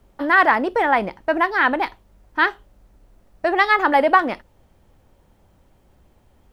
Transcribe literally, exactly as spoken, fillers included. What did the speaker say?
หน้าด่านี่เป็นอะไรเนี่ยเป็นพนักงานปะเนี่ยฮะเป็นพนักงานทำอะไรได้บ้างเนี่ย